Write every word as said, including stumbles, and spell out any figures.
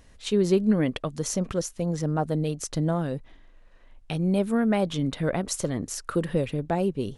She was ignorant of the simplest things a mother needs to know, and never imagined her abstinence could hurt her baby.